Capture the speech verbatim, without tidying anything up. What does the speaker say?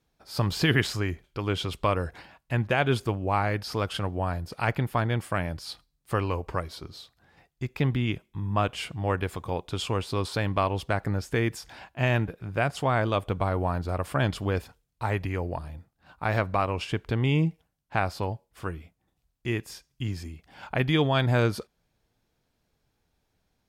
some seriously delicious butter. And that is the wide selection of wines I can find in France for low prices. It can be much more difficult to source those same bottles back in the States, and that's why I love to buy wines out of France with Ideal Wine. I have bottles shipped to me, hassle-free. It's easy. Ideal Wine has